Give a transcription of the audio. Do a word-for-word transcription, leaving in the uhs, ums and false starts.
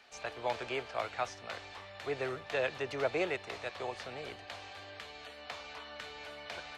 that we want to give to our customer with the, the, the durability that we also need.